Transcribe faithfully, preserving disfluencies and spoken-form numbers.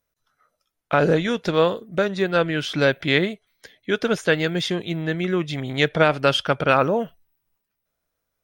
Ale jutro będzie nam już lepiej, jutro staniemy się innymi ludźmi, nieprawdaż, kapralu?